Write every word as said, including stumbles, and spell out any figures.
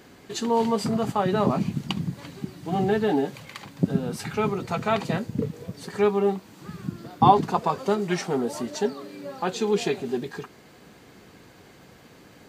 Açılı olmasında fayda var. Bunun nedeni e, scrubber'ı takarken scrubber'ın alt kapaktan düşmemesi için açı bu şekilde bir kırk